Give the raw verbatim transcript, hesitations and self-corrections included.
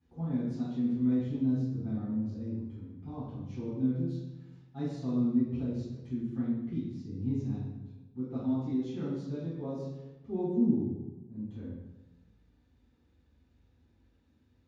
acquired such information as the Baron was able to impart on short notice, I solemnly placed a two franc piece in his hand, with the hearty assurance that it was pour vous, and turned.